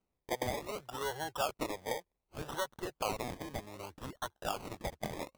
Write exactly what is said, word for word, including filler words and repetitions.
تمام گروہوں کا طلبہ حضرت کے تعلیمی نمونوں کی عکاسی کرتے ہیں.